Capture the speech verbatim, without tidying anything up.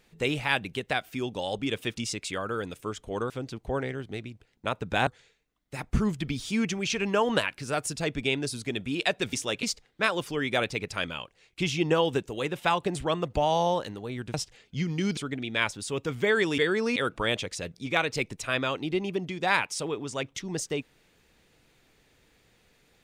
They had to get that field goal, albeit a fifty-six yarder in the first quarter. Offensive coordinators, maybe not the best. That proved to be huge, and we should have known that because that's the type of game this was going to be. At the least, like Matt LaFleur, you got to take a timeout because you know that the way the Falcons run the ball and the way you're just, you knew this were going to be massive. So at the very least, very least, Eric Branchek said, you got to take the timeout, and he didn't even do that. So it was like two mistakes.